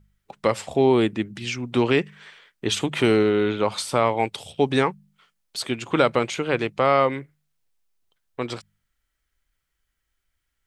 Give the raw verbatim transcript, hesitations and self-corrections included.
coupe afro et des bijoux dorés. Et je trouve que genre ça rend trop bien parce que du coup la peinture elle est pas comment dire,